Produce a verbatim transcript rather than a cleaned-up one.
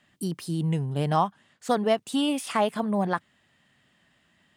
อี พี หนึ่งเลยเนาะส่วนเว็บที่ใช้คำนวณหลัก